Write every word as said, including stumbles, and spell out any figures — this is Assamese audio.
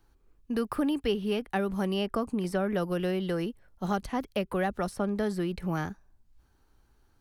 দুখুনী পেহীয়েক আৰু ভনীয়েকক নিজৰ লগলৈ লৈ হঠাৎ একুৰা প্ৰচণ্ড জুই ধোঁৱা